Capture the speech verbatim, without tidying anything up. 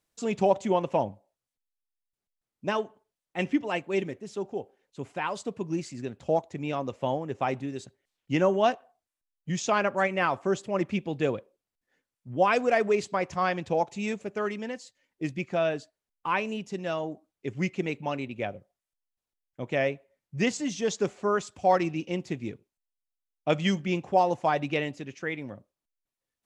personally talk to you on the phone. Now, and people are like, wait a minute, this is so cool. So Fausto Puglisi is going to talk to me on the phone if I do this. You know what? You sign up right now. First twenty people do it. Why would I waste my time and talk to you for thirty minutes? Is because I need to know if we can make money together. Okay? This is just the first part of the interview of you being qualified to get into the trading room.